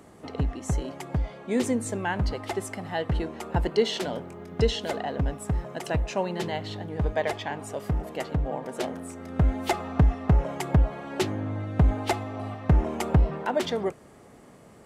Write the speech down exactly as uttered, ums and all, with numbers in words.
A B C. Using semantic, this can help you have additional additional elements. It's like throwing a net and you have a better chance of, of getting more results. Amateur